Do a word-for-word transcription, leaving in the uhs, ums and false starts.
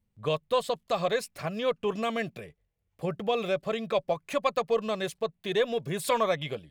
ଗତ ସପ୍ତାହରେ ସ୍ଥାନୀୟ ଟୁର୍ଣ୍ଣାମେଣ୍ଟରେ ଫୁଟବଲ ରେଫରୀଙ୍କ ପକ୍ଷପାତପୂର୍ଣ୍ଣ ନିଷ୍ପତ୍ତିରେ ମୁଁ ଭୀଷଣ ରାଗିଗଲି।